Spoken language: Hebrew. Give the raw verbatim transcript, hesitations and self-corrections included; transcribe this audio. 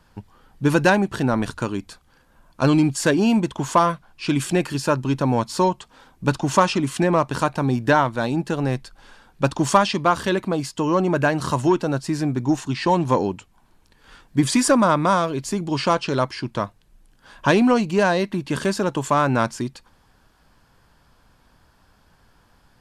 בוודאי מבחינה מחקרית. אנו נמצאים בתקופה שלפני קריסת ברית המועצות, בתקופה שלפני מהפכת המידע והאינטרנט, בתקופה שבה חלק מההיסטוריונים עדיין חוו את הנאציזם בגוף ראשון ועוד. בבסיס המאמר הציג ברושאט שאלה פשוטה. האם לא הגיעה העת להתייחס אל התופעה הנאצית